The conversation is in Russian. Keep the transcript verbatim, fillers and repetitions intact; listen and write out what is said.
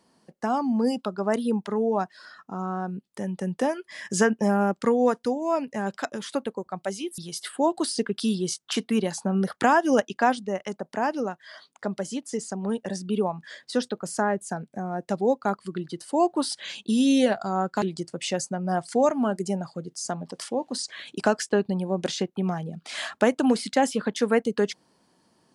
Там мы поговорим про, а, тен-тен-тен, за- а, про то, а, ка- что такое композиция, есть фокусы, какие есть четыре основных правила, и каждое это правило композиции самой разберем. Все, что касается а, того, как выглядит фокус и а, как выглядит вообще основная форма, где находится сам этот фокус и как стоит на него обращать внимание. Поэтому сейчас я хочу в этой точке